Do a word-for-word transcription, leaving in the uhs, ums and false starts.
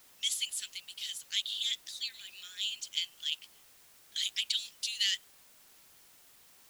missing something because I can't clear my mind and like I, I don't do that